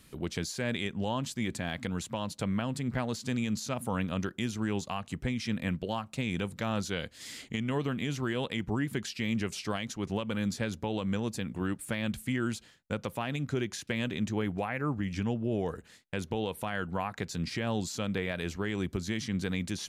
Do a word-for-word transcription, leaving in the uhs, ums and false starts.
which has said it launched the attack in response to mounting Palestinian suffering under Israel's occupation and blockade of Gaza. In northern Israel, a brief exchange of strikes with Lebanon's Hezbollah militant group fanned fears that the fighting could expand into a wider regional war. Hezbollah fired rockets and shells Sunday at Israeli positions in a disputed